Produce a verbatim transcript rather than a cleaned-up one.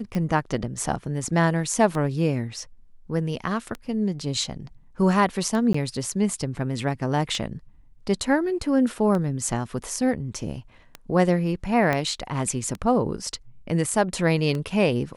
had conducted himself in this manner several years, when the African magician, who had for some years dismissed him from his recollection, determined to inform himself with certainty whether he perished, as he supposed, in the subterranean cave